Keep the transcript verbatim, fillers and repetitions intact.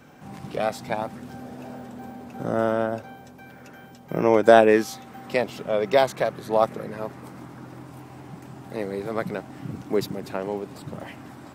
gas cap. Uh, I don't know what that is. Can't. Uh, the gas cap is locked right now. Anyways, I'm not gonna waste my time over this car.